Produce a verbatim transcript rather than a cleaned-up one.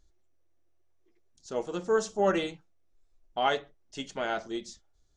So for the first forty, I teach my athletes